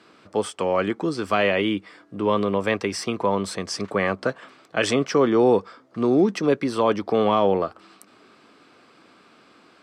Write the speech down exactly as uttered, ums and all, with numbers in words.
apostólicos, vai aí do ano noventa e cinco ao ano cento e cinquenta. A gente olhou no último episódio com aula